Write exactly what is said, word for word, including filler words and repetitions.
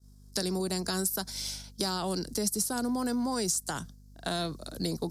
muiden kanssa ja on tietysti saanut monenmoista äh, niin kuin